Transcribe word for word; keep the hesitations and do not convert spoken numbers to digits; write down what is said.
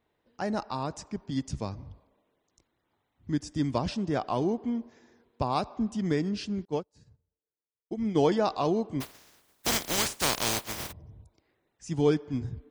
eine Art Gebet war. Mit dem Waschen der Augen baten die Menschen Gott um neue Augen, Osteraugen. Sie wollten